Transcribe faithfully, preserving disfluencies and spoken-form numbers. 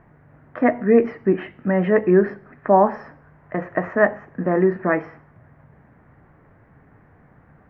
Cap rates, which measure yields, falls as asset values rise.